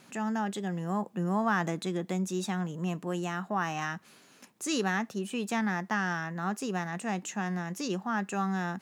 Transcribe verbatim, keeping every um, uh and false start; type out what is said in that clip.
装到这个女欧女欧瓦的这个登机箱里面，不会压坏啊。自己把它提去加拿大啊，然后自己把它拿出来穿啊，自己化妆啊，